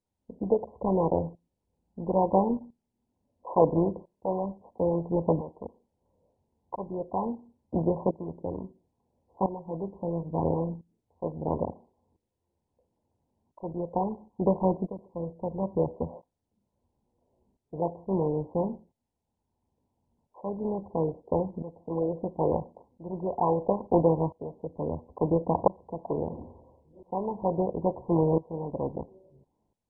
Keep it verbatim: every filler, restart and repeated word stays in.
Widok z kamery. Droga, chodnik, pojazd stojący na poboczu. Kobieta idzie chodnikiem. Samochody przejeżdżają przez drogę. Kobieta dochodzi do przejścia dla pieszych. Zatrzymuje się. Wchodzi na przejście, zatrzymuje się pojazd. Drugie auto uderza w pierwszy pojazd. Kobieta odskakuje. Samochody zatrzymują się na drodze.